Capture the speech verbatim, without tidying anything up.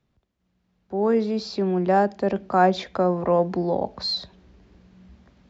поззи симулятор качка в роблокс